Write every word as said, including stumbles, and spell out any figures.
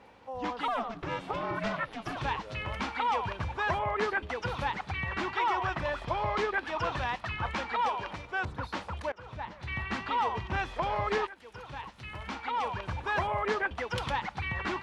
You can get with this. Fat. You can get with this. You can get with that. You can get with this. You can get with that. I think you can get with this because this is where it's at. You can get with this. You can get with that. You can get with this. You can get with that.